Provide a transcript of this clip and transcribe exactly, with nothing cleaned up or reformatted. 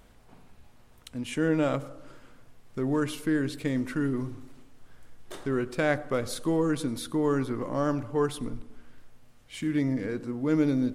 And sure enough, their worst fears came true. They were attacked by scores and scores of armed horsemen, shooting at the women and the